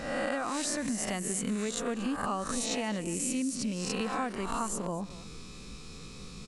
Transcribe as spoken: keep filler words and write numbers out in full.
There are circumstances in which what he called Christianity seems to me to be hardly possible.